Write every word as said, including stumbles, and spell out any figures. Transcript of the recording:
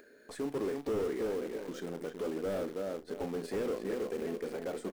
Por la historia, las instituciones de actualidad se convencieron de que tenían que sacar su